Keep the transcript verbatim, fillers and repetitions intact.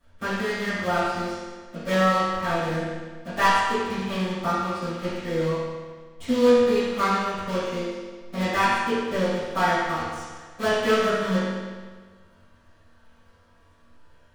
hundred-year blouses, a barrel of powder, a basket containing bottles of vitriol, two or three carnival torches, and a basket filled with fire pots, left over from the